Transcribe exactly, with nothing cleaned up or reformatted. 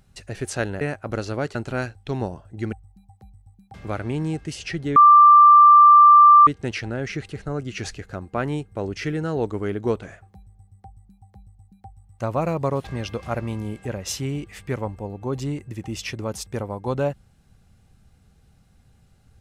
Официальное образование центра ТОМО в Армении тысяча девятьсот начинающих технологических компаний получили налоговые льготы. Товарооборот между Арменией и Россией в первом полугодии две тысячи двадцать первого года